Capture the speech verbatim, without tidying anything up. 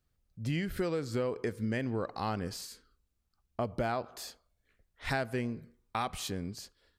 Do you feel as though if men were honest about having options,